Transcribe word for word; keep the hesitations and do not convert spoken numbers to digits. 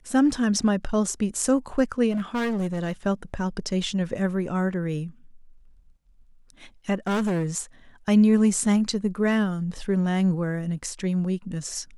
Sometimes my pulse beat so quickly and hardly that I felt the palpitation of every artery. At others, I nearly sank to the ground through languor and extreme weakness.